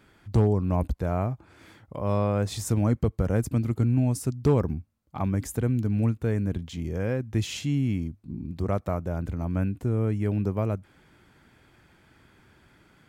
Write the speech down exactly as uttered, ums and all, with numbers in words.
două noaptea uh, și să mă uit pe pereți pentru că nu o să dorm. Am extrem de multă energie, deși durata de antrenament uh, e undeva la